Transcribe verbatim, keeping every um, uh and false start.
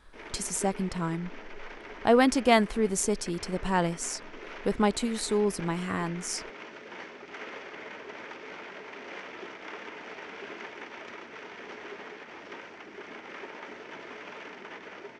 'Tis the second time. I went again through the city to the palace, with my two swords in my hands.